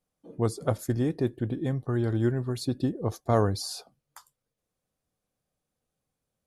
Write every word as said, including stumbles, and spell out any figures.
was affiliated to the Imperial University of Paris.